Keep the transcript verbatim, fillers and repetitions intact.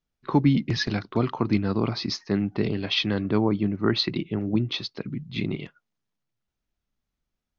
Jacoby es el actual coordinador asistente en la Shenandoah University en Winchester, Virginia.